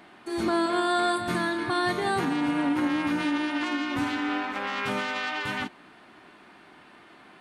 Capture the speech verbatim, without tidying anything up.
Sembahkan padamu.